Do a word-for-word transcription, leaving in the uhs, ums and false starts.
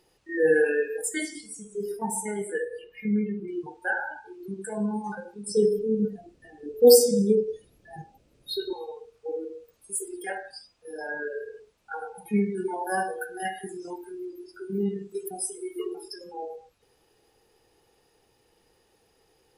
la spécificité française du cumul des mandats, et donc comment comptiez-vous euh, concilier, euh, ce dont, pour si c'est le cas, euh, un cumul de mandats, donc maire, président de commune, commune, des conseillers départementaux.